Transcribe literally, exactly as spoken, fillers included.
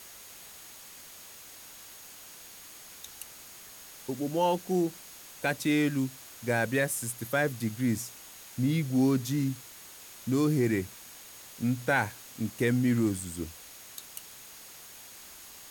Okpomọkụ kacha elu ga-abịa sixty-five degrees n'igwe ojii na ohere nta nke mmiri ozuzo.